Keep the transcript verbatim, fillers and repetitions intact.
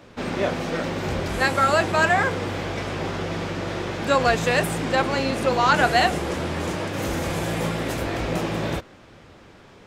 Yeah, sure. That garlic butter, delicious. Definitely used a lot of it.